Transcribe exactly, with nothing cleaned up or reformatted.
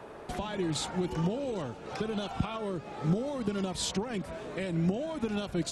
Fighters with more than enough power, more than enough strength, and more than enough experience.